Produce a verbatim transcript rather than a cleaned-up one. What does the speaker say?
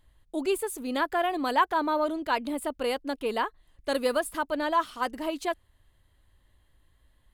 उगीचच विनाकारण मला कामावरून काढण्याचा प्रयत्न केला तर व्यवस्थापनाला हातघाईच्या